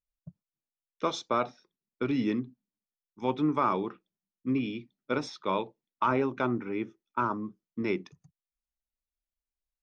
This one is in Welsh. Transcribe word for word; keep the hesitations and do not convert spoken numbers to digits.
Dosbarth, yr un, fod yn fawr, ni, yr ysgol, ail ganrif, am, nid.